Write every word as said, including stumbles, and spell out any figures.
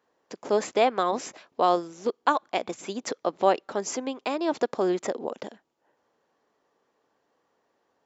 to close their mouths while look out at the sea to avoid consuming any of the polluted water.